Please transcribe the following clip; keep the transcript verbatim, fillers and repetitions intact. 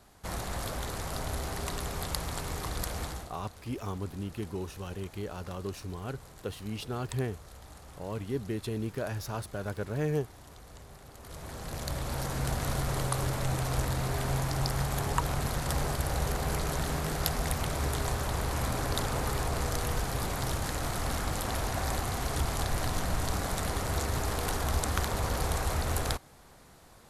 آپ کی آمدنی کے گوشوارے کے اعداد و شمار تشویشناک ہیں اور یہ بے چینی کا احساس پیدا کر رہے ہیں۔